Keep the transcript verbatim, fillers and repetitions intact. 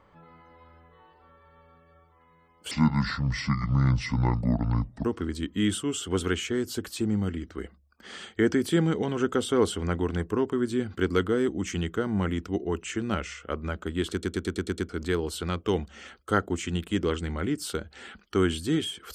В следующем сегменте Нагорной проповеди Иисус возвращается к теме молитвы. Этой темы он уже касался в Нагорной проповеди, предлагая ученикам молитву «Отче наш». Однако, если ты делался на том, как ученики должны молиться, то здесь, в